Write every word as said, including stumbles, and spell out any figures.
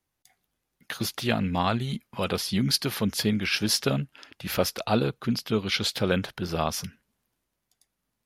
Christian Mali war das jüngste von zehn Geschwistern, die fast alle künstlerisches Talent besaßen.